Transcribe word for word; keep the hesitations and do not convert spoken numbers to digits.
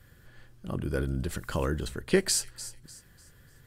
I'll do that in a different color just for kicks.